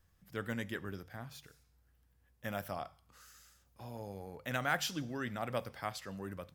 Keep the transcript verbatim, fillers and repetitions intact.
they're going to get rid of the pastor. And I thought, oh, and I'm actually worried not about the pastor. I'm worried about the